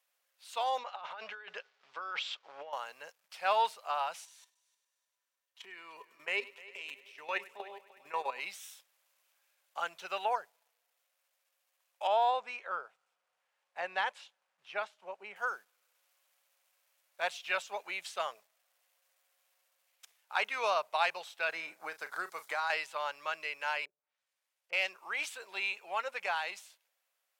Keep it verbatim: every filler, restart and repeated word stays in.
Psalm one hundred, verse one, tells us to make a joyful noise unto the Lord, all the earth. And that's just what we heard. That's just what we've sung. I do a Bible study with a group of guys on Monday night, and recently one of the guys